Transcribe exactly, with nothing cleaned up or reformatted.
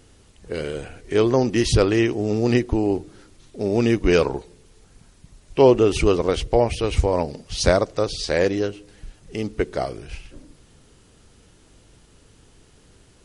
É, ele não disse ali um único, um único erro. Todas as suas respostas foram certas, sérias, impecáveis.